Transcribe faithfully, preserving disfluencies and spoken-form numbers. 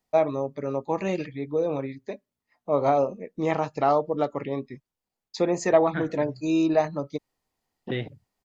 ¿no? Pero no corres el riesgo de morirte ahogado eh, ni arrastrado por la corriente. Suelen ser aguas muy tranquilas, no tienen Sí.